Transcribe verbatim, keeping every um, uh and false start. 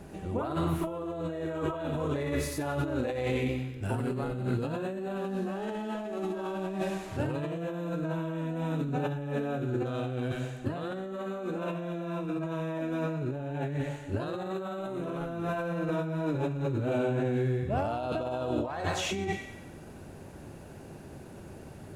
One for the little one who lives down the lane. La la la la la la la la la la. White sheep.